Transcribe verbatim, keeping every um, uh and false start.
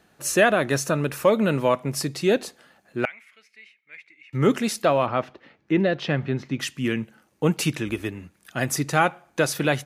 Cerda gestern mit folgenden Worten zitiert: Langfristig möchte ich möglichst dauerhaft in der Champions League spielen und Titel gewinnen. Ein Zitat, das vielleicht